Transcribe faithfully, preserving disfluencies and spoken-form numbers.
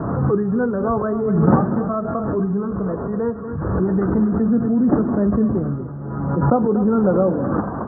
Original लगा हुआ है, ये एग्जॉस्ट के साथ सब ओरिजिनल कनेक्टेड है। ये देखें नीचे से पूरी सस्पेंशन चेंज है, सब ओरिजिनल लगा हुआ है।